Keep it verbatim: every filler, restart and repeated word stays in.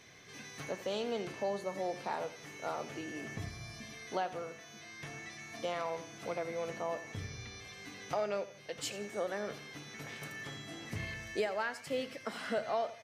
the thing and pulls the whole cat uh, the lever down, whatever you want to call it. Oh no, the chain fell down. Yeah, last take. all